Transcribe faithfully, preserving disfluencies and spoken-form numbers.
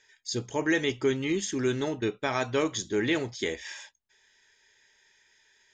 Ce problème est connu sous le nom de paradoxe de Leontief.